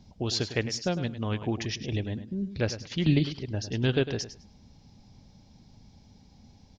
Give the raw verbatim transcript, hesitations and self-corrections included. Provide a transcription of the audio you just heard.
Große Fenster mit neugotischen Elementen lassen viel Licht in das Innere des